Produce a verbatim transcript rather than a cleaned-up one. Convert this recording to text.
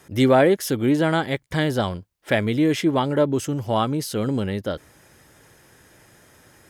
दिवाळेक सगळीं जाणां एकठांय जावन, फॅमिली अशीं वांगडा बसून हो आमी सण मनयतात.